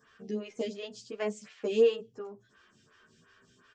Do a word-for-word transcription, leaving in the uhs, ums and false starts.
do e se a gente tivesse feito.